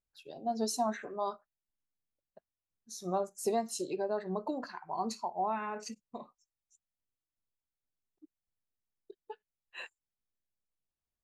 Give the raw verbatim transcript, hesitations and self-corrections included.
觉，那就像什么什么随便起一个叫什么贡卡王朝啊这种。